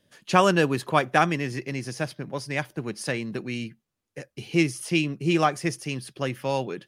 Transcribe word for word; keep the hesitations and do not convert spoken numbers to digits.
Challoner was quite damning in his, in his assessment, wasn't he, afterwards, saying that we, his team, he likes his teams to play forward